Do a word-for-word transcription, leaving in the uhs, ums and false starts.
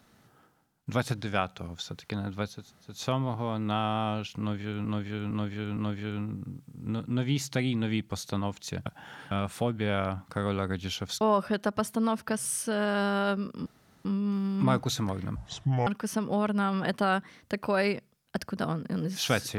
двадцять дев'ятого, все-таки не двадцять сьомого, на нові, нові, нові, нові, новій старій новій постановці «Фобія» Кароля Радзішевського. Ох, це постановка з... Маркусом Орном. С Маркусом Орном. Это такой... Откуда он? он из... Швеции.